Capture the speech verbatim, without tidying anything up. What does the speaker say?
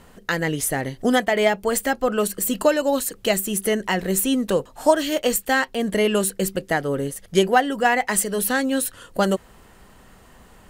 analizar. Una tarea puesta por los psicólogos que asisten al recinto. Jorge está entre los espectadores. Llegó al lugar hace dos años cuando